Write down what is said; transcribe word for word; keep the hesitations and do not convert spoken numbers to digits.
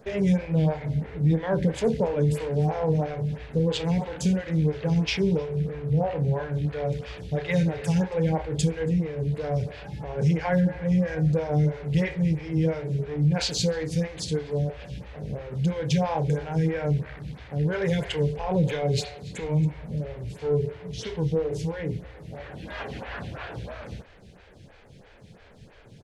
being in uh, the American Football League for a while, uh, there was an opportunity with Don Shula in Baltimore, and uh, again, a timely opportunity, and uh, uh, he hired me and uh, gave me the, uh, the necessary things to uh, uh, do a job, and I, uh, I really have to apologize to him uh, for Super Bowl three.